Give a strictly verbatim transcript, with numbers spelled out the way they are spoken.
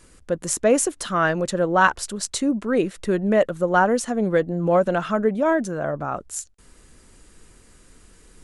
but the space of time which had elapsed was too brief to admit of the latter's having ridden more than a hundred yards thereabouts.